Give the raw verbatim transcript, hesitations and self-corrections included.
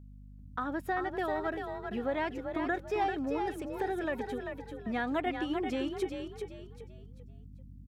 അവസാനത്തെ ഓവറിൽ യുവരാജ് തുടർച്ചയായി മൂന്ന് സിക്സറുകൾ അടിച്ചു. ഞങ്ങളുടെ ടീം ജയിച്ചു.